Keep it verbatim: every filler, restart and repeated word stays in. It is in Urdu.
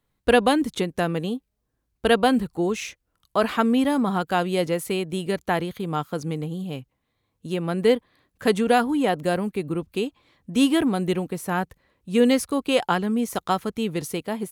پربندھ چنتامنی، پربندھ کوش اور ہمّیرا مہاکاویہ جیسے دیگر تاریخی مآخذ میں نہیں ہے یہ مندر کھجوراہو یادگاروں کے گروپ کے دیگر مندروں کے ساتھ یونیسکو کے عالمی ثقافتی ورثے کا حصہ